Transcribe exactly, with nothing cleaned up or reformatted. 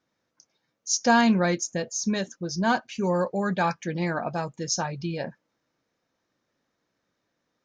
Stein writes that Smith was not pure or doctrinaire about this idea.